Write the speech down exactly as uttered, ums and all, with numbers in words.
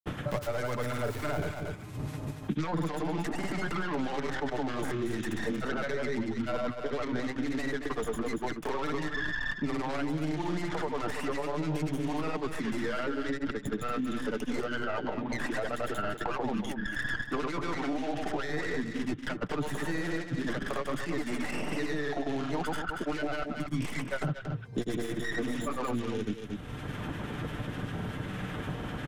para la ecuación nacional. No, no, no, no hay ninguna información, ninguna posibilidad de interpretación administrativa en la Universidad Nacional de Colombia. Lo único que hubo fue el catorce y diecisiete de junio una visita de